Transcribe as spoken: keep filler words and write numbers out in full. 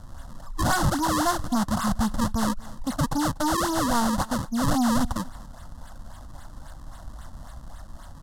What will not make a happy people is to be only around with you and little.